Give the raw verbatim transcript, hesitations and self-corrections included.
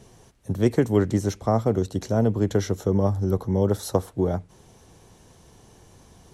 Entwickelt wurde diese Sprache durch die kleine britische Firma Locomotive Software.